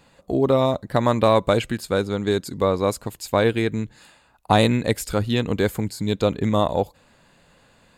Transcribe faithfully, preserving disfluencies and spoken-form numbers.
Oder kann man da beispielsweise, wenn wir jetzt über SARS-C o V zwei reden, einen extrahieren und der funktioniert dann immer auch